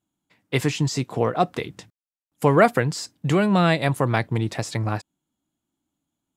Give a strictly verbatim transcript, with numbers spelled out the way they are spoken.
Efficiency Core Update. For reference, during my M four Mac Mini testing last